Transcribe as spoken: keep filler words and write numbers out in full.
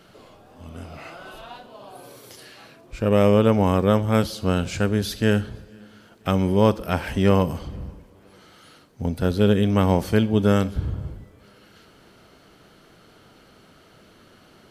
شب اول محرم هست و شبی است که اموات احیا منتظر این محافل بودن